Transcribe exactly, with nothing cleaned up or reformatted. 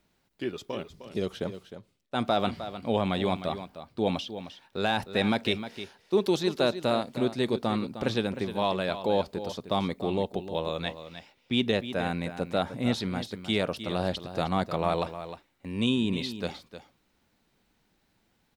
Kiitos paljon. Kiitoksia. Kiitoksia. Tämän päivän, päivän ohjelman juontaa, juontaa Tuomas, Tuomas Lähteenmäki. Tuntuu siltä, että kun nyt liikutaan presidentinvaaleja kohti tuossa tammikuun loppupuolella, ne pidetään, niin tätä ensimmäistä kierrosta lähestytään aika lailla Niinistö